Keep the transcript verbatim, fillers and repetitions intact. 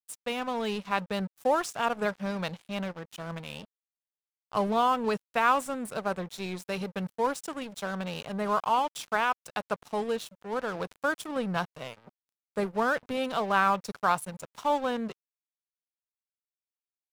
family had been forced out of their home in Hanover, Germany. Along with thousands of other Jews, they had been forced to leave Germany, and they were all trapped at the Polish border with virtually nothing. They weren't being allowed to cross into Poland.